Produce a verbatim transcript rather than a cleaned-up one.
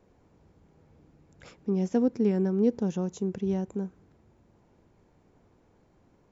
меня зовут лена мне тоже очень приятно